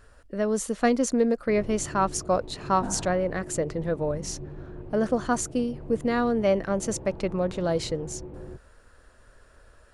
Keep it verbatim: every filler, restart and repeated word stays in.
There was the faintest mimicry of his half-Scotch, half-Australian accent in her voice, a little husky, with now and then unsuspected modulations.